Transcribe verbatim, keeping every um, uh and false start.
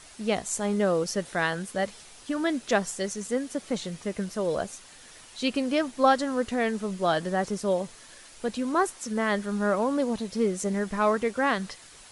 "Yes, I know," said Franz, "that human justice is insufficient to console us. She can give blood in return for blood, that is all. But you must demand from her only what it is in her power to grant.